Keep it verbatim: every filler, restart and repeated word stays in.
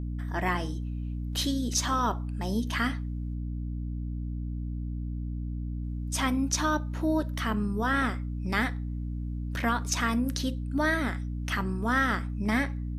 อะไรที่ชอบไหมคะฉันชอบพูดคำว่านะเพราะฉันคิดว่าคำว่านะ